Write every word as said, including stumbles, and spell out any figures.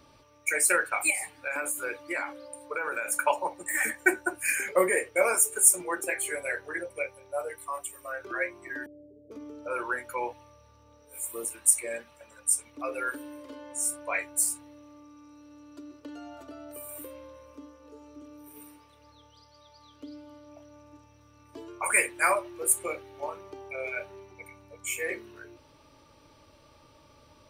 Triceratops. Yeah. That has the, yeah, whatever that's called. Okay, now let's put some more texture in there. We're going to put another contour line right here. Another wrinkle. This lizard skin. And then some other spikes. Okay, now let's put one uh, like a shape.